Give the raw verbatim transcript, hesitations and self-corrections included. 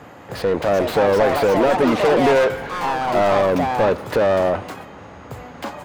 at the same time. So like I said, not that you can't do it, um, but uh,